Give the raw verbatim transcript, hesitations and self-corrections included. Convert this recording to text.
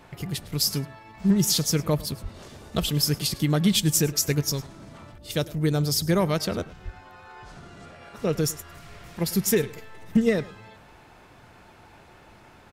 jakiegoś po prostu mistrza cyrkowców. No w czym jest to jakiś taki magiczny cyrk z tego, co świat próbuje nam zasugerować, ale... ale to jest po prostu cyrk. Nie...